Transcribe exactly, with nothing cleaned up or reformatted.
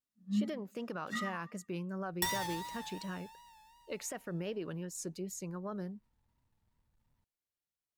She didn't think about Jack as being the lovey-dovey, touchy type, except for maybe when he was seducing a woman.